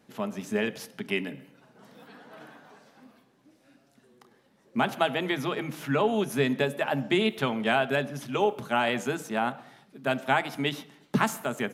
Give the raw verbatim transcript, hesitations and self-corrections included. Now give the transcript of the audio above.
von sich selbst beginnen. Manchmal, wenn wir so im Flow sind, das ist der Anbetung, ja, des Lobpreises, ja, dann frage ich mich, passt das jetzt